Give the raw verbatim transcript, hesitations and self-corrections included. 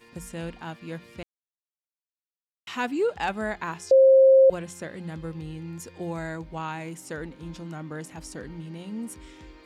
episode of your favorite. Have you ever asked what a certain number means or why certain angel numbers have certain meanings?